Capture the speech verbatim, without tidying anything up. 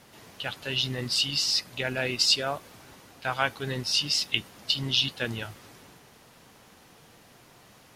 Carthaginensis, Gallaecia, Tarraconensis et Tingitania.